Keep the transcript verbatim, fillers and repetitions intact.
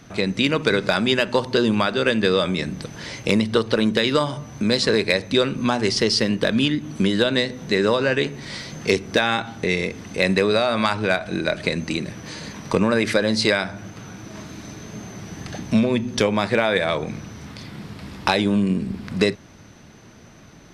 argentino, pero también a costa de un mayor endeudamiento. En estos treinta y dos meses de gestión, más de sesenta mil millones de dólares está eh, endeudada más la, la Argentina, con una diferencia mucho más grave aún. Hay un